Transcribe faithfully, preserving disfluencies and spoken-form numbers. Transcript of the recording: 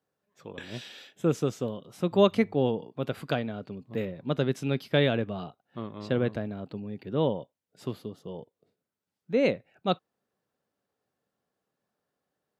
そうだね。そうそうそう。そこは結構また深いなと思って、うん、また別の機会あれば調べたいなと思うけど、うんうんうん、そうそうそう。で、まあ